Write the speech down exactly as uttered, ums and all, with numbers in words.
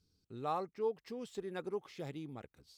لال چوک چھُ سرینگرُک شہری مرکز۔